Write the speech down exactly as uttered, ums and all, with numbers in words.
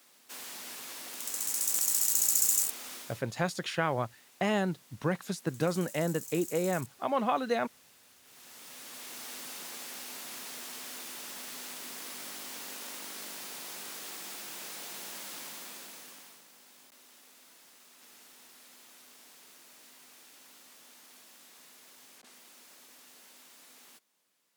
a fantastic shower, and breakfast that doesn't end at eight a m I'm on holiday. I'm